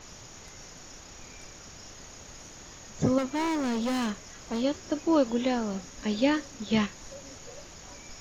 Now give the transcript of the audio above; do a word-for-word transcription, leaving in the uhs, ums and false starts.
Целовала я, а я с тобой гуляла, а я, я.